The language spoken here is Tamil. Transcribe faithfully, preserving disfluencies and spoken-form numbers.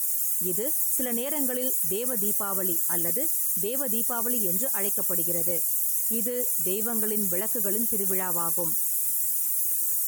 இது சில நேரங்களில் தேவ தீபாவளி அல்லது தேவ தீபாவளி என்று அழைக்கப்படுகிறது. இது தெய்வங்களின் விளக்குகளின் திருவிழாவாகும்.